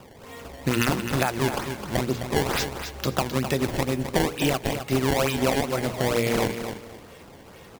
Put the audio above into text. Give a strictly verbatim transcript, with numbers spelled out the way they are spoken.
La luz, la luz totalmente diferente, y a partir de ahí ya, bueno, pues